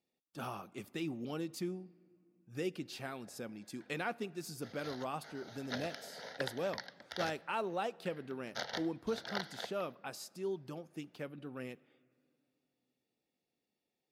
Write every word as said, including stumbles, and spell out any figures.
dog, if they wanted to, they could challenge seventy-two. And I think this is a better roster than the Nets as well. Like, I like Kevin Durant, but when push comes to shove, I still don't think Kevin Durant